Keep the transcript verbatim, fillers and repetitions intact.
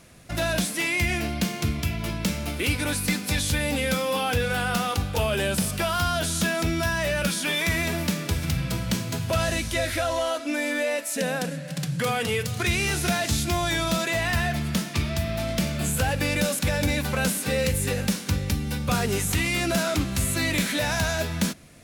Дожди, и грустит в тишине вольно поле скошенной ржи. По реке холодный ветер гонит призрачную рябь. За березками в просвете по низинам сырых ляг.